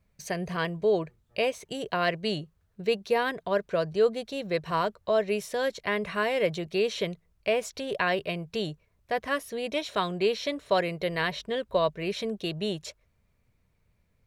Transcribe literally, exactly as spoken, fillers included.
संधान board S E R B, विज्ञान और प्रौद्योगिकी विभाग और research and higher education S T I N T तथा Swedish foundation for international cooperation के बीच